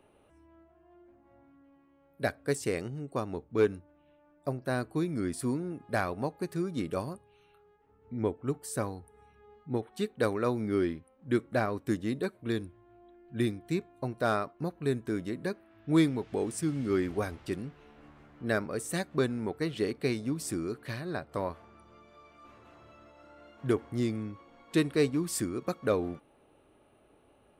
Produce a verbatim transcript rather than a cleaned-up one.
Đặt cái xẻng qua một bên, ông ta cúi người xuống đào móc cái thứ gì đó. Một lúc sau, một chiếc đầu lâu người được đào từ dưới đất lên. Liên tiếp ông ta móc lên từ dưới đất nguyên một bộ xương người hoàn chỉnh, nằm ở sát bên một cái rễ cây vú sữa khá là to. Đột nhiên, trên cây vú sữa bắt đầu